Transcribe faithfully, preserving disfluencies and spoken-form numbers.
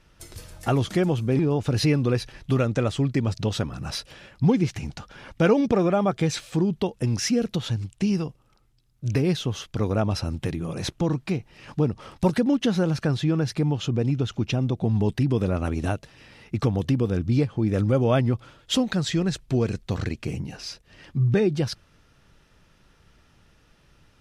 a los que hemos venido ofreciéndoles durante las últimas dos semanas. Muy distinto, pero un programa que es fruto, en cierto sentido, de esos programas anteriores. ¿Por qué? Bueno, porque muchas de las canciones que hemos venido escuchando con motivo de la Navidad y con motivo del Viejo y del Nuevo Año son canciones puertorriqueñas, bellas